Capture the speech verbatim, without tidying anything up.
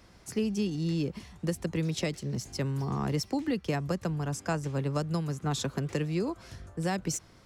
и достопримечательностям республики. Об этом мы рассказывали в одном из наших интервью. Запись